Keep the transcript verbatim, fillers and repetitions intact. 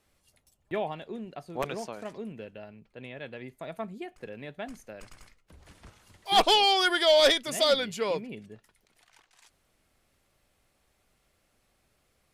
Ja, han är under, alltså One rakt fram under den, där nere, där vi, vad fan heter det? Ner till vänster. Oh, there we go, I hit the Nej, silent shot! Mid.